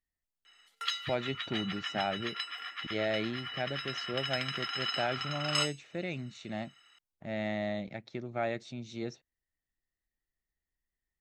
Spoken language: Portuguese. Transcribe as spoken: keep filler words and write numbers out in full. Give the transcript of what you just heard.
pode tudo, sabe? E aí cada pessoa vai interpretar de uma maneira diferente, né? É, aquilo vai atingir as